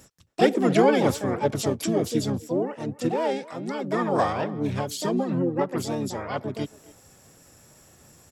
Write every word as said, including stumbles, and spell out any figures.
Thank you for joining us for episode two of season four. And today, I'm not gonna lie, we have someone who represents our application.